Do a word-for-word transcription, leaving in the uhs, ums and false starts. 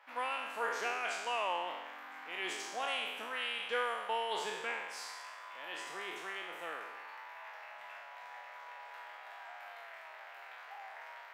Run for Josh Lowe in his twenty-three Durham Bulls advance, and his three three in the third.